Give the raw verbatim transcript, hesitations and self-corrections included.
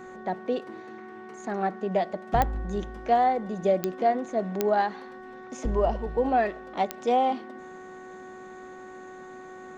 tapi sangat tidak tepat jika dijadikan sebuah sebuah hukuman. Aceh